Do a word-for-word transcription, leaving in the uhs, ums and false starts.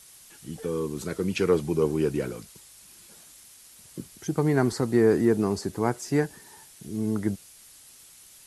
I to znakomicie rozbudowuje dialogi. Przypominam sobie jedną sytuację, gdy